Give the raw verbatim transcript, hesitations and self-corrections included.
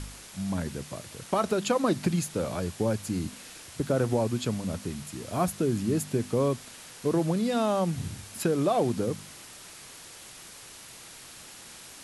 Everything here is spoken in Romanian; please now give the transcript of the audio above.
mai departe. Partea cea mai tristă a ecuației pe care vă aducem în atenție astăzi este că România se laudă